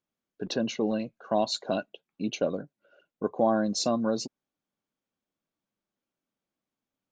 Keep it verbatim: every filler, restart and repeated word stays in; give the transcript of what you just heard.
potentially cross-cut each other, requiring some resolution